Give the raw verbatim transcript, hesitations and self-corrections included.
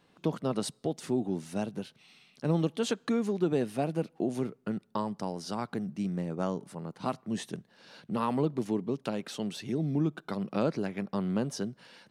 toch naar de spotvogel verder. En ondertussen keuvelden wij verder over een aantal zaken die mij wel van het hart moesten. Namelijk bijvoorbeeld dat ik soms heel moeilijk kan uitleggen aan mensen